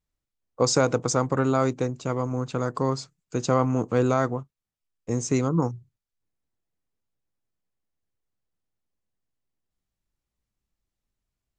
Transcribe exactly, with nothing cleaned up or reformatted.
O sea, te pasaban por el lado y te hinchaba mucho la cosa, te echaban mu- el agua encima, ¿no?